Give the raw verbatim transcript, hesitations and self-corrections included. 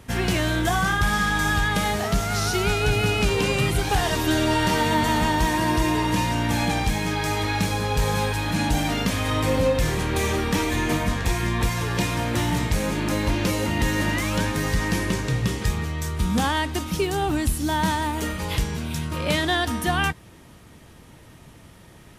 Purest light in a dark